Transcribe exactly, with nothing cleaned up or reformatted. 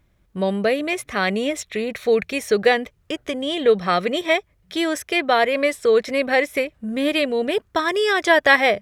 मुंबई में स्थानीय street food की सुगंध इतनी लुभावनी है कि उसके बारे में सोचने भर से मेरे मुँह में पानी आ जाता है।